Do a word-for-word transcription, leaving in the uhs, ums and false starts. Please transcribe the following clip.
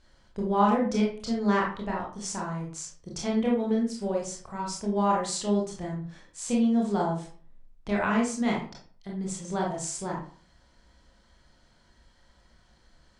The water dipped and lapped about the sides. The tender woman's voice across the water stole to them, singing of love. Their eyes met, and Missus Levis slept.